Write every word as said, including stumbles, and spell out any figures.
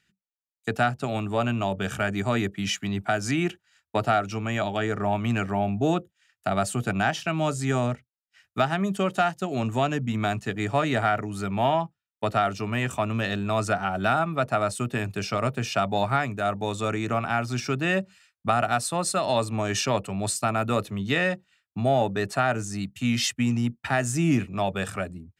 که تحت عنوان نابخردی‌های پیشبینی پذیر با ترجمه آقای رامین رامبد توسط نشر مازیار و همینطور تحت عنوان بی‌منطقی‌های هر روز ما با ترجمه خانم الناز اعلم و توسط انتشارات شباهنگ در بازار ایران عرضه شده، بر اساس آزمایشات و مستندات میگه ما به طرزی پیشبینی پذیر نابخردیم